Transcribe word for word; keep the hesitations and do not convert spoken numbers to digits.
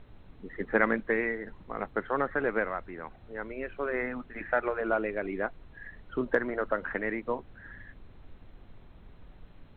y sinceramente a las personas se les ve rápido. Y a mí eso de utilizar lo de la legalidad es un término tan genérico